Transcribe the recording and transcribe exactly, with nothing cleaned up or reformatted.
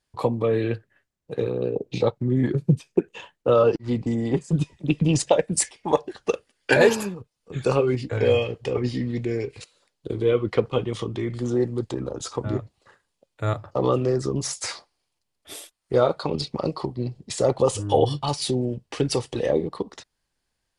bekommen, weil äh, Jacques Mü da irgendwie die, die, die Designs gemacht hat. Echt? Und da habe ich, Geil. ja, da habe ich irgendwie eine, eine Werbekampagne von denen gesehen mit denen als Kombi. Ja, ja. Aber nee, sonst, ja, kann man sich mal angucken. Ich sag was auch, Mhm. hast du Prince of Blair geguckt?